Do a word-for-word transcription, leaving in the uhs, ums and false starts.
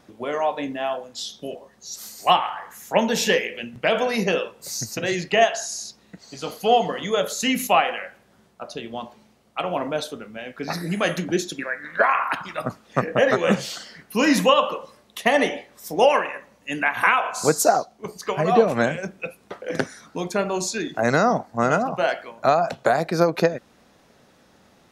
Where Are They Now in Sports? Live from the Shave in Beverly Hills. Today's guest is a former U F C fighter. I'll tell you one thing. I don't want to mess with him, man, because he might do this to me like, ah, you know. Anyway, please welcome Kenny Florian in the house. What's up? What's going on? How you doing, man? man? Long time no see. I know. I know. How's the back going? Uh, back is okay.